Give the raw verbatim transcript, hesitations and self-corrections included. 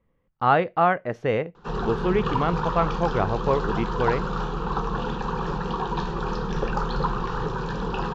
I R এছে বছৰি কিমান শতাংশ গ্ৰাহকৰ অডিট কৰে?